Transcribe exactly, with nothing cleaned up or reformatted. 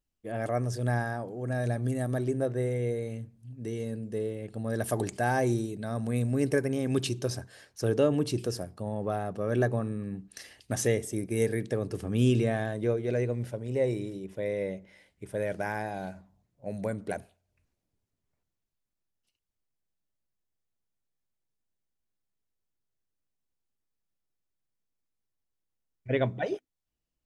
agarrándose una, una de las minas más lindas de, de, de- como de la facultad y no, muy, muy entretenida y muy chistosa. Sobre todo muy chistosa, como para verla con, no sé, si quieres reírte con tu familia. Yo, yo la vi con mi familia y fue, y fue de verdad un buen plan. ¿American Pie?